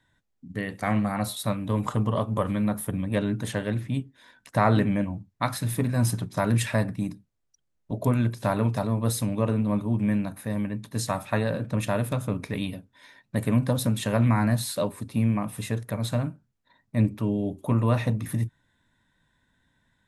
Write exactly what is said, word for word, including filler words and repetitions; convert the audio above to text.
بتتعامل مع ناس مثلا عندهم خبرة أكبر منك في المجال اللي أنت شغال فيه، تتعلم منهم. عكس الفريلانس أنت بتتعلمش حاجة جديدة، وكل اللي بتتعلمه تتعلمه بس مجرد إنه مجهود منك، فاهم إن أنت تسعى في حاجة أنت مش عارفها فبتلاقيها. لكن أنت مثلا شغال مع ناس أو في تيم، مع- في شركة مثلا، أنتوا كل واحد بيفيد